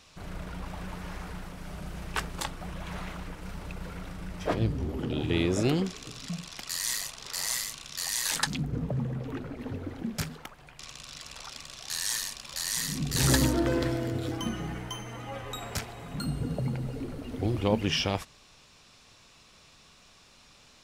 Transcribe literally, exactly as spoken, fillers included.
Okay, Buch lesen. Unglaublich scharf.